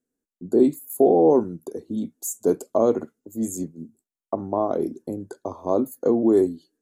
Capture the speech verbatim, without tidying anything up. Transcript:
They formed heaps that are visible a mile and a half away.